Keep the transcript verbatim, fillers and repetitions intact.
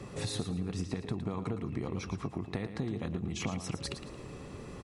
profesor Univerziteta u Beogradu, Biološkog fakulteta i redovni član Srpske